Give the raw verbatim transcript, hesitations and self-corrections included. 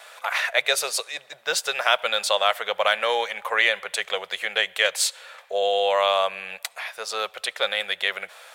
I guess it's, it, this didn't happen in South Africa, but I know in Korea in particular with the Hyundai Getz, or um, there's a particular name they gave it.